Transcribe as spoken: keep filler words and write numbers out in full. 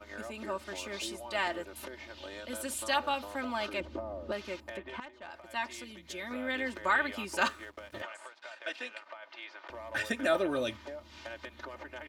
you think, oh, for sure she's dead. It's, it's a step up from like a like a the ketchup. It's actually Jeremy Renner's barbecue sauce. I think I think now that we're like